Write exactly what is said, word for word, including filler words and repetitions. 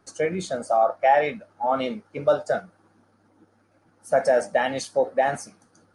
These traditions are carried on in Kimbolton, such as Danish folk dancing.